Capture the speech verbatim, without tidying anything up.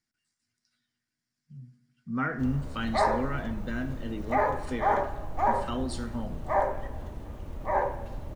Martin finds Laura and Ben at a local fair and follows her home.